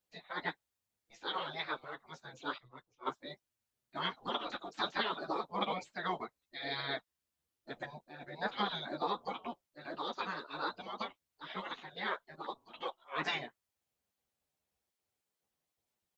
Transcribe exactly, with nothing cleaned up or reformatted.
في حاجه يسالوا عليها، معاك مثلا شحن، معاك مش عارف ايه. كمان برضه انت كنت سالتني على الاضاءات برضه ونسيت اجاوبك. آه بالنسبه للاضاءات برضه، الاضاءات انا على قد ما اقدر احاول اخليها اضاءات برضه عاديه.